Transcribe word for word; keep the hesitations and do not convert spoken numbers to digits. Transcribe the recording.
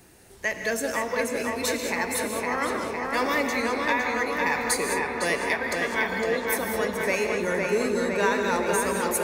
That doesn't always mean we should have some of our own. Now, mind you, I already have two, but every time I hold someone's baby or goo goo gaga with someone's